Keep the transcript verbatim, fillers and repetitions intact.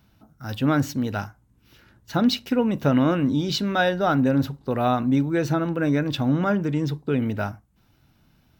아주 많습니다. 삼십 킬로미터는 이십 마일도 안 되는 속도라 미국에 사는 분에게는 정말 느린 속도입니다.